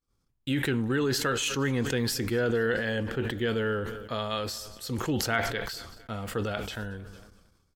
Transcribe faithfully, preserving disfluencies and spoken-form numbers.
you can really start stringing things together and put together uh, some cool tactics uh, for that turn.